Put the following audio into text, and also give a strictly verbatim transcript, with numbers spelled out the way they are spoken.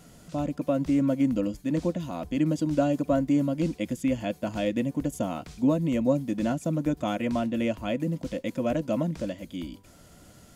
පාරික පන්තියේ මගින් දොළොස් දෙනෙකුට හා පිරිමැසුම් දායක පන්තියේ මගින් එකසිය හැත්තෑ හය දෙනෙකුට සහ ගුවන් නියමුවන් දෙදෙනා සමග කාර්ය මණ්ඩලය හය දෙනෙකුට එකවර ගමන් කළ හැකියි.